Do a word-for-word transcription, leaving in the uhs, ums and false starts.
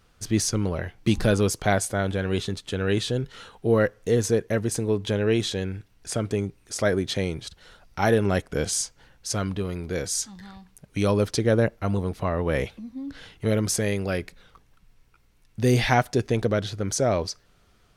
be similar because it was passed down generation to generation, or is it every single generation something slightly changed? I didn't like this, so I'm doing this. Mm-hmm. We all live together, I'm moving far away. Mm-hmm. You know what I'm saying? Like, they have to think about it to themselves.